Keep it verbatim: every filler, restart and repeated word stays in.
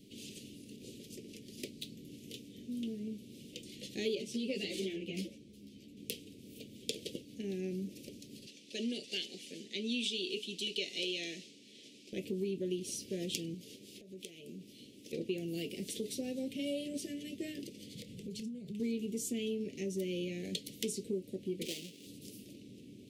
Uh, yeah, so you get that every now and again. Um, but not that often. And usually if you do get a uh, like a re-release version of a game, it will be on like Xbox Live Arcade or something like that, which is not really the same as a uh, physical copy of a game.